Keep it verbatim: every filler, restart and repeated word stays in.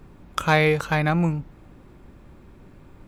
ใครใครนะมึง